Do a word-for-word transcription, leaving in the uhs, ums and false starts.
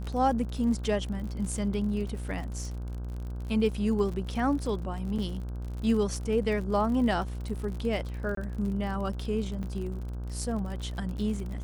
applaud the king's judgment in sending you to France. And if you will be counseled by me, you will stay there long enough to forget her who now occasions you so much uneasiness.